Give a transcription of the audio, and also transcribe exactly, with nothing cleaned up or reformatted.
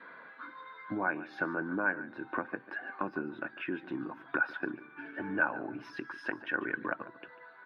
While some admired the prophet, others accused him of blasphemy, and now he seeks sanctuary abroad.